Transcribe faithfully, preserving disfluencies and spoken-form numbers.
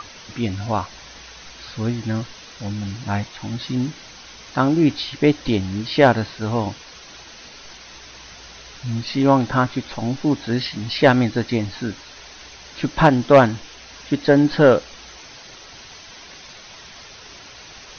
变化。所以呢，我们来重新，当滤旗被点一下的时候，我们希望它去重复执行下面这件事，去判断，去侦测